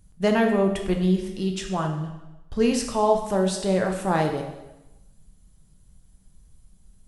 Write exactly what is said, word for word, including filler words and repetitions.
Then I wrote beneath each one, "Please call Thursday or Friday."